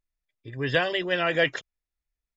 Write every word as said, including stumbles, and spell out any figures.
It was only when I got